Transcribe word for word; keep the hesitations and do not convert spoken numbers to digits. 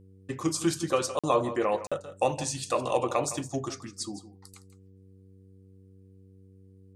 kurzfristig als Anlageberater, wandte sich dann aber ganz dem Pokerspiel zu.